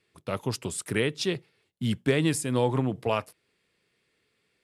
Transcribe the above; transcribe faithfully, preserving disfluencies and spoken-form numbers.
tako što skreće i penje se na ogromnu platformu.